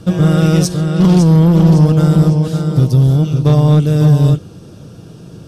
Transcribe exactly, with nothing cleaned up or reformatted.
مسنونم به دنبال